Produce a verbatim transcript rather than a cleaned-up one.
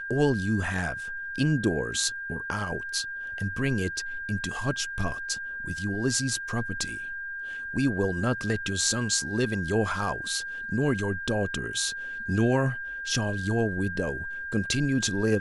all you have, indoors or out, and bring it into hodgepodge with Ulysses' property. We will not let your sons live in your house, nor your daughters, nor shall your widow continue to live